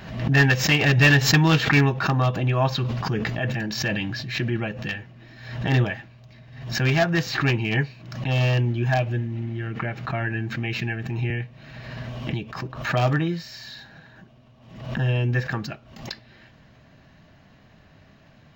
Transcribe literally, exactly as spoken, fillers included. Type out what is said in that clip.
Then the same, uh, then a similar screen will come up, and you also click Advanced Settings. It should be right there. Anyway, so you have this screen here, and you have the, your graphic card information, everything here, and you click Properties, and this comes up.